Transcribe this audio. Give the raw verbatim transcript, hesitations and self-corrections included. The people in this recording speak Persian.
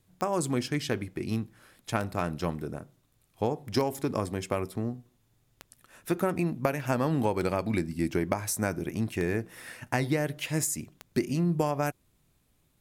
و آزمایش‌های شبیه به این چند تا انجام دادن. خب جا افتاد آزمایش براتون؟ فکر کنم این برای هممون قابل قبوله دیگه، جای بحث نداره. این که اگر کسی به این باور